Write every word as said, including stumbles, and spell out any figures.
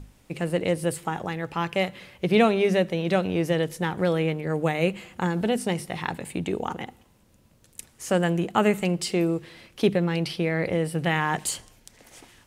because it is this flat liner pocket. If you don't use it, then you don't use it. It's not really in your way, um, but it's nice to have if you do want it. So then the other thing to keep in mind here is that